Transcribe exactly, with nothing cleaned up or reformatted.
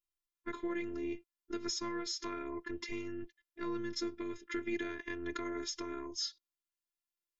Accordingly, the Vasara style contained elements of both Dravida and Nagara styles.